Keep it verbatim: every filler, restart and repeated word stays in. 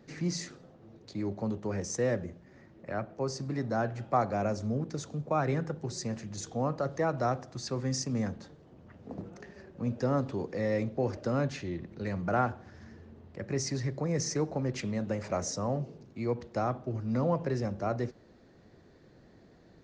benefício que o condutor recebe é a possibilidade de pagar as multas com quarenta por cento de desconto até a data do seu vencimento. No entanto, é importante lembrar que é preciso reconhecer o cometimento da infração e optar por não apresentar